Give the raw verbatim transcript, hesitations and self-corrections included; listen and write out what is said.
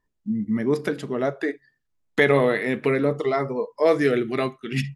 Me gusta el chocolate, pero eh, por el otro lado, odio el brócoli.